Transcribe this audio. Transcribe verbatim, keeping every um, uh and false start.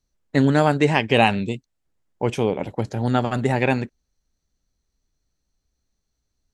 en una bandeja grande. Ocho dólares cuesta, es una bandeja grande